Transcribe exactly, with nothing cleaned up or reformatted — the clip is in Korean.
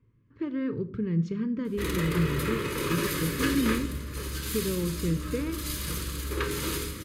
카페를 오픈한 지 한 달이 넘었는데 아직도 손님이 들어오실 때